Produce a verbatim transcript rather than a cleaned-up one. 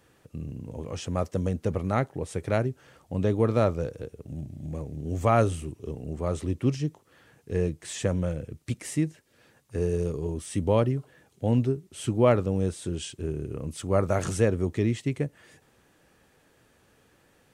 ao chamado também tabernáculo, ao sacrário, onde é guardada uma, um vaso, um vaso litúrgico, eh, que se chama píxide, eh, ou cibório, onde se guardam esses, eh, onde se guarda a reserva eucarística,